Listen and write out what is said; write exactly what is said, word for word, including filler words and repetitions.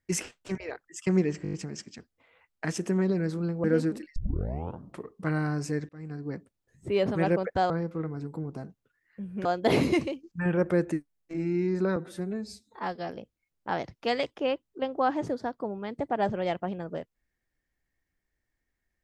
Es que mira, es que mira, escúchame, escúchame. H T M L no es un lenguaje, pero se Ujú. utiliza por- para hacer páginas web. Sí, eso me ¿Me ha repetirás contado. de programación como tal? No, anda. ¿Me repetís las opciones? Hágale. A ver, ¿qué, le- qué lenguaje se usa comúnmente para desarrollar páginas web?